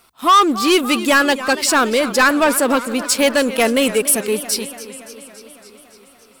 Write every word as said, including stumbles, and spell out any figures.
हम जीव विज्ञानक कक्षा में जानवर सभक विच्छेदन के नहीं देख सकैत छी।